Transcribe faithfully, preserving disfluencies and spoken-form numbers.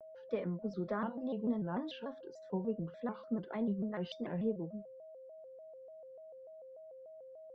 Der im Sudan liegenden Landschaft ist vorwiegend flach mit einigen leichten Erhebungen.